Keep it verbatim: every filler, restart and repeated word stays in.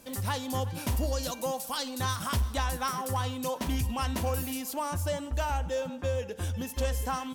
Time up, who you go find a hot gal and wine up. Big man police want send guard them bed. Me stress and